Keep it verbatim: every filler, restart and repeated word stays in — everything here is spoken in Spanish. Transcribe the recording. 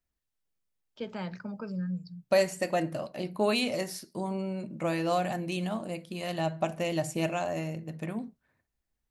¿Qué tal? ¿Cómo cocinan eso? Pues te cuento, el cuy es un roedor andino de aquí de la parte de la sierra de, de Perú.